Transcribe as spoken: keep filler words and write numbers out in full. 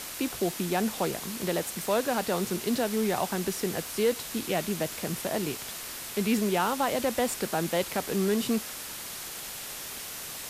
wie Profi Jan Heuer. In der letzten Folge hat er uns im Interview ja auch ein bisschen erzählt, wie er die Wettkämpfe erlebt. In diesem Jahr war er der Beste beim Weltcup in München.